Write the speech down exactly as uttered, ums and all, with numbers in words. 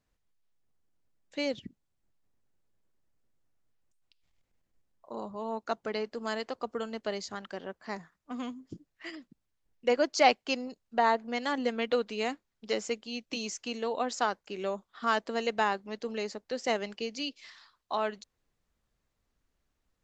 फिर ओहो, कपड़े तुम्हारे तो कपड़ों ने परेशान कर रखा है। देखो, चेक इन बैग में ना लिमिट होती है, जैसे कि तीस किलो और सात किलो। हाथ वाले बैग में तुम ले सकते हो सेवन केजी। और